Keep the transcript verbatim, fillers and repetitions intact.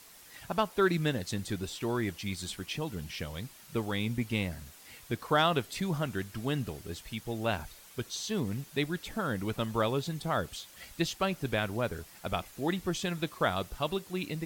About thirty minutes into the story of Jesus for Children showing, the rain began. The crowd of two hundred dwindled as people left, but soon they returned with umbrellas and tarps. Despite the bad weather, about forty percent of the crowd publicly indicated